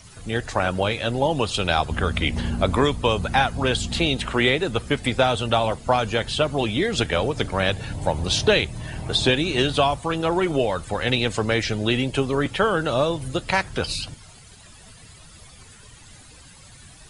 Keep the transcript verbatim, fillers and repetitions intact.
near Tramway and Lomas in Albuquerque. A group of at-risk teens created the fifty thousand dollar project several years ago with a grant from the state. The city is offering a reward for any information leading to the return of the cactus.